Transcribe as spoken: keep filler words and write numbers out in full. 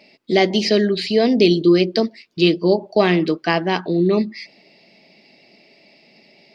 La disolución del dueto llegó cuando cada uno